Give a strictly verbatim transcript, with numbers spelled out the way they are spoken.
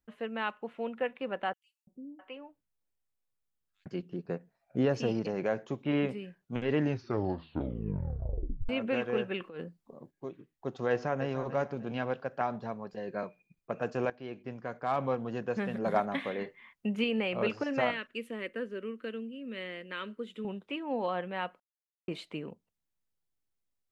फिर मैं आपको फोन करके बताती हूँ। जी ठीक है, यह सही ठीक है। रहेगा क्योंकि जी मेरे लिए जी अगर बिल्कुल बिल्कुल। कुछ कुछ वैसा नहीं होगा तो दुनिया भर का ताम झाम हो जाएगा। पता चला कि एक दिन का काम और मुझे दस दिन लगाना पड़े। जी नहीं, और बिल्कुल सा, मैं आपकी सहायता जरूर करूंगी। मैं नाम कुछ ढूंढती हूँ और मैं आपको भेजती हूँ।